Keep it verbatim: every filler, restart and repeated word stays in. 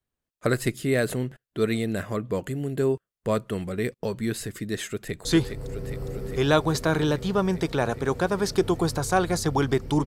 حالا تکیه از اون دوره نهال باقی مونده و باد دنباله آبی و سفیدش رو تکون. Sí. El agua está relativamente clara, pero cada vez que toco estas algas se vuelve turbia.